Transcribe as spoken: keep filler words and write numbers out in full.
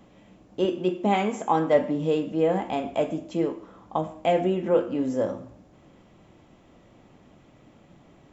it depends on the behaviour and attitude of every road user